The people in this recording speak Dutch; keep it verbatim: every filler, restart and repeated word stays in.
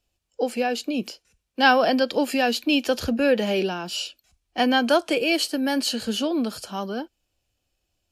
Of juist niet. Nou, en dat of juist niet, dat gebeurde helaas. En nadat de eerste mensen gezondigd hadden,